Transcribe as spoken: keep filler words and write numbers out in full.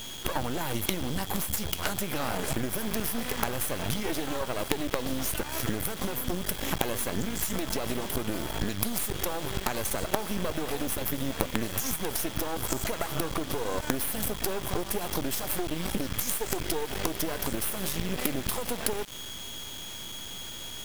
En live et en acoustique intégrale. Le vingt-deux août à la salle Guy Agénor à la Télépaniste. Le vingt-neuf août à la salle multimédia de l'Entre-deux. Le douze septembre à la salle Henri Maboret de Saint-Philippe. Le dix-neuf septembre au Cabardoc au Port. Le seize octobre au théâtre de Chafleury. Le dix-sept octobre au théâtre de Saint-Gilles. Et le trente octobre